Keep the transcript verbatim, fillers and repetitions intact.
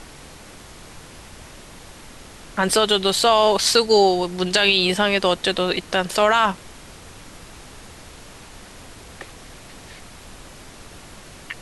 안 써줘도 써, 쓰고, 문장이 이상해도 어째도 일단 써라.